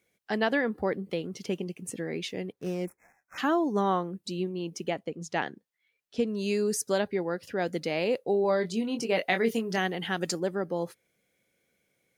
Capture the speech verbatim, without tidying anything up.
Another important thing to take into consideration is how long do you need to get things done? Can you split up your work throughout the day, or do you need to get everything done and have a deliverable